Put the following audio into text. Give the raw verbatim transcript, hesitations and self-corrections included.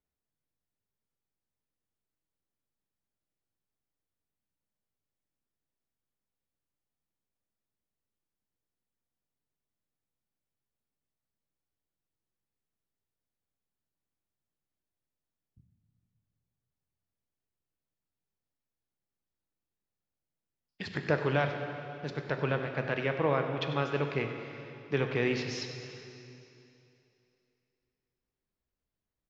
Espectacular, espectacular. Me encantaría probar mucho más de lo que, de lo que dices.